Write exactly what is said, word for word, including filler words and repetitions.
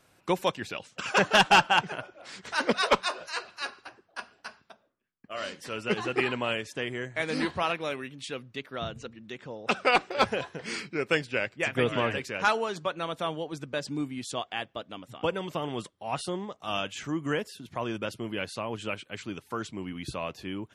Go fuck yourself. All right, so is that is that the end of my stay here? And the new product line where you can shove dick rods up your dick hole. Yeah, thanks, Jack. Yeah, thanks, right. thanks, guys. How was Button-Umathon? What was the best movie you saw at Button-Umathon? Button-Umathon was awesome. Uh, True Grit was probably the best movie I saw, which is actually the first movie we saw, too.